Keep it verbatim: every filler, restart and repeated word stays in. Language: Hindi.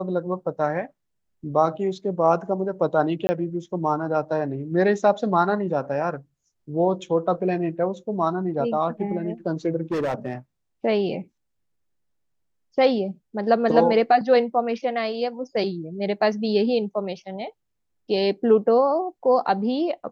लगभग पता है। बाकी उसके बाद का मुझे पता नहीं कि अभी भी उसको माना जाता है या नहीं। मेरे हिसाब से माना नहीं जाता यार, वो छोटा प्लेनेट है, उसको माना नहीं जाता, ठीक आठ ही है। प्लेनेट कंसिडर किए जाते हैं। सही है। सही है। मतलब मतलब तो मेरे पास जो इन्फॉर्मेशन आई है वो सही है, मेरे पास भी यही इन्फॉर्मेशन है कि प्लूटो को अभी